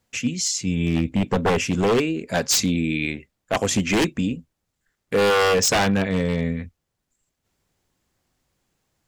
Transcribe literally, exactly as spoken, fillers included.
si Tita Beshi Lay, at si ako si J P. Eh, sana eh